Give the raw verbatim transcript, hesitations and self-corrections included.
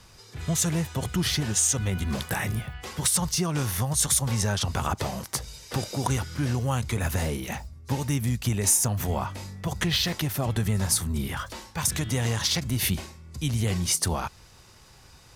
On se lève pour toucher le sommet d'une montagne, pour sentir le vent sur son visage en parapente, pour courir plus loin que la veille, pour des vues qui laissent sans voix, pour que chaque effort devienne un souvenir, parce que derrière chaque défi, il y a une histoire.